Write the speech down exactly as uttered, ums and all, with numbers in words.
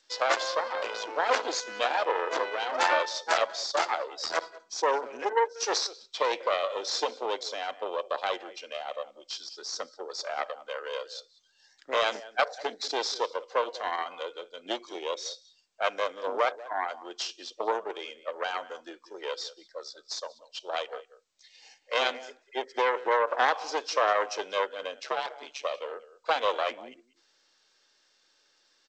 size. Why does matter around us have size? So let's just take a, a simple example of the hydrogen atom, which is the simplest atom there is. And that consists of a proton, the, the, the nucleus, and then an electron, which is orbiting around the nucleus because it's so much lighter. And if they're, they're of opposite charge and they're going to attract each other, kind of like